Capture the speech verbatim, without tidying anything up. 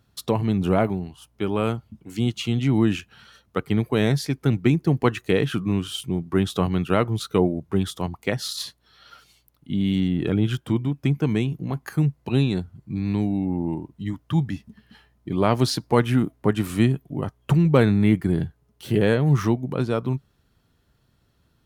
Storm and Dragons pela vinhetinha de hoje. Pra quem não conhece, ele também tem um podcast no, no Brainstorm and Dragons, que é o Brainstormcast. E, além de tudo, tem também uma campanha no YouTube. E lá você pode, pode ver a Tumba Negra, que é um jogo baseado no